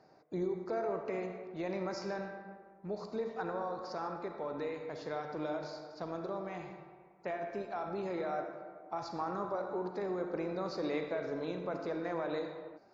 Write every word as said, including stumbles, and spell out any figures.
यूकारोटे यानी मसलन मुख्तलिफ अनवा व अक़साम के पौधे, हशरातुल अर्ज़, समंदरों में तैरती आबी हयात, आसमानों पर उड़ते हुए परिंदों से लेकर ज़मीन पर चलने वाले